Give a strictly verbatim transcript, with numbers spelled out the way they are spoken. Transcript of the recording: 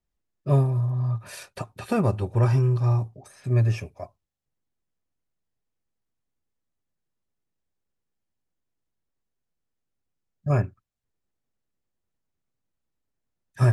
ああ、た、例えばどこら辺がおすすめでしょうか？はい。